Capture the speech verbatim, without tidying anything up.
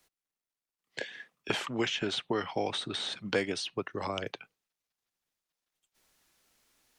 If witches were horses, beggars would ride.